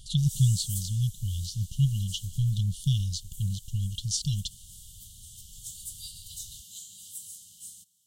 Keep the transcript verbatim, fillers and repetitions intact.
to the princes likewise the privilege of holding fairs upon his private estate.